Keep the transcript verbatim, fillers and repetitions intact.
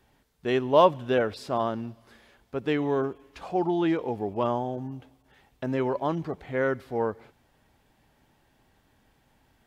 They loved their son, but they were totally overwhelmed, and they were unprepared for